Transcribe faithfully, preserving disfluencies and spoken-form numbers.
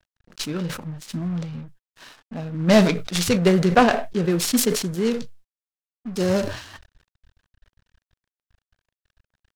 les formations. Les... Euh, mais avec, je sais que dès le départ, il y avait aussi cette idée de...